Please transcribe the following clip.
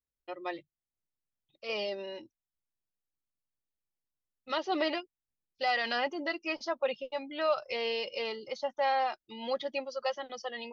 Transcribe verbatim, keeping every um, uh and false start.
normal. Em, Más o menos, claro, nos da a entender que ella, por ejemplo, eh, el- ella está mucho tiempo en su casa, no sale a ningún